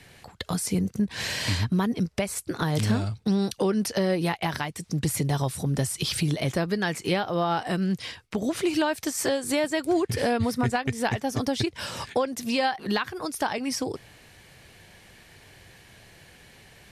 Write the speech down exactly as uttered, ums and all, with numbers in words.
gut aussehenden mhm. Mann im besten Alter. Ja. Und äh, ja, er reitet ein bisschen darauf rum, dass ich viel älter bin als er, aber ähm, beruflich läuft es äh, sehr, sehr gut, äh, muss man sagen, dieser Altersunterschied. Und wir lachen uns da eigentlich so